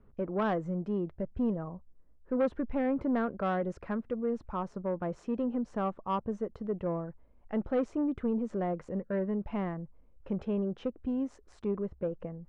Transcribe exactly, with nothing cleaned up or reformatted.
It was, indeed, Peppino, who was preparing to mount guard as comfortably as possible by seating himself opposite to the door and placing between his legs an earthen pan containing chickpeas stewed with bacon.